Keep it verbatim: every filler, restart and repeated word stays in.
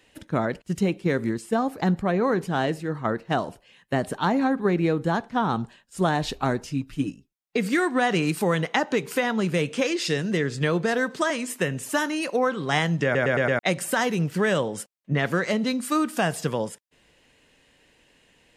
card to take care of yourself and prioritize your heart health. That's iHeartRadio.com slash RTP. If you're ready for an epic family vacation, there's no better place than sunny Orlando. Yeah, yeah, yeah. Exciting thrills, never-ending food festivals,